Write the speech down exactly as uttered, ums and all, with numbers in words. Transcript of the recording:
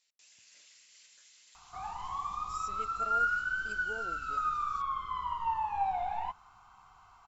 свекровь и голуби.